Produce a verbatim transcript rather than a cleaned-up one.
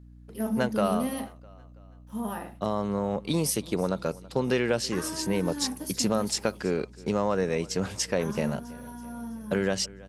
いや、本当になんか、ね。はい。あの、隕石もなんか飛んでるらしいですしね、今ち、ああ、確かに一番確かに。近く、今までで一番近いみたいな、あるらしい。あ